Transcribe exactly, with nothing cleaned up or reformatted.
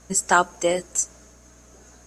stop that